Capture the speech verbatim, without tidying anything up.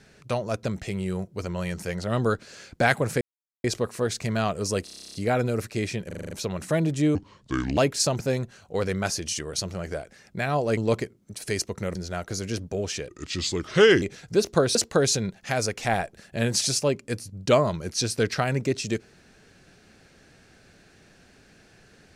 Don't let them ping you with a million things. I remember back when Facebook first came out, it was like you got a notification if someone friended you, they liked something, or they messaged you or something like that. Now, like, look at Facebook notifications now because they're just bullshit. It's just like, hey, this person, this person has a cat, and it's just like, it's dumb. It's just they're trying to get you to